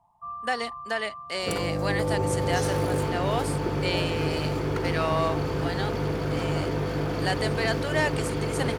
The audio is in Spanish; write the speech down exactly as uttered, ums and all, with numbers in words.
Dale, dale. Eh, bueno, esta que se te va a hacer fácil a vos, eh, pero bueno, eh, la temperatura que se utiliza en